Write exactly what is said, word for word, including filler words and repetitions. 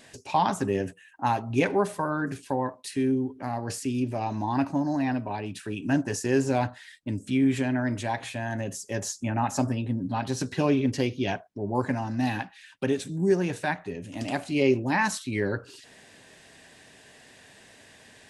positive, uh, get referred for to uh, receive a monoclonal antibody treatment. This is a infusion or injection. It's it's you know not something you can, not just a pill you can take yet. We're working on that, but it's really effective. And F D A last year